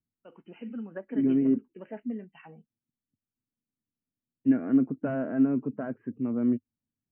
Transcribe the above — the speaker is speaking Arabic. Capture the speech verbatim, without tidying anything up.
فكنت بحب المذاكره جدا، جميل. بس كنت بخاف من الامتحانات. لا انا كنت انا كنت عكسك، ما بعملش